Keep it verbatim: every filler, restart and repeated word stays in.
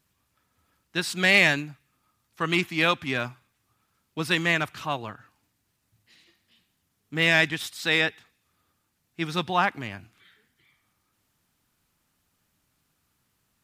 This man from Ethiopia was a man of color. May I just say it? He was a black man.